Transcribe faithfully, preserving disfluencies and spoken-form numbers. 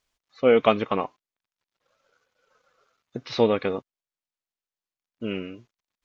そういう感じかな。えっと、そうだけど。うん。